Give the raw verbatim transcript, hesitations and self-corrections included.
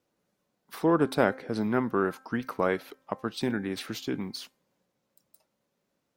Florida Tech has a number of Greek life opportunities for students.